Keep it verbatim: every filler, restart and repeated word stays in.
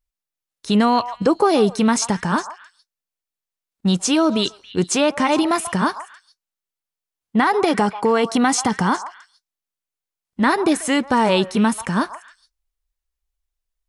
昨日どこへ行きましたか？日曜日、家へ帰りますか？なんで学校へ来ましたか？なんでスーパーへ行きますか？